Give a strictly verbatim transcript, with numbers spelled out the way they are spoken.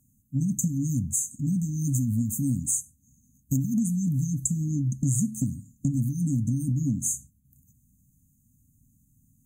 not to words, not the words of your friends. And what does God have told Ezekiel in the valley of dry bones?